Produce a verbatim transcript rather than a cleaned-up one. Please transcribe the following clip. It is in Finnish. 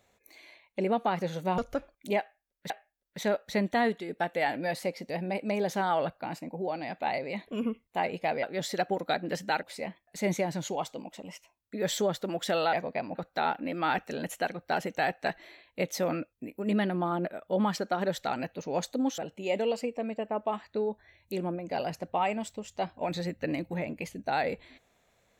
Eli vapaaehtoisuus on ja se, sen täytyy päteä myös seksityöhön. Me, meillä saa olla myös niinku huonoja päiviä mm-hmm. tai ikäviä, jos sitä purkaa, että mitä se tarkoittaa. Sen sijaan se on suostumuksellista. Jos suostumuksella ja kokemukottaa, niin mä ajattelen, että se tarkoittaa sitä, että, että se on nimenomaan omasta tahdosta annettu suostumus, tiedolla siitä, mitä tapahtuu, ilman minkäänlaista painostusta, on se sitten niin kuin henkistä tai